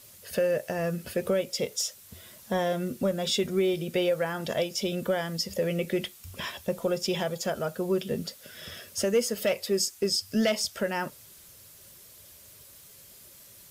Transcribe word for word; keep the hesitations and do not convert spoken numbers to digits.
for um, for great tits, um, when they should really be around eighteen grams if they're in a good quality habitat like a woodland. So this effect was is less pronounced.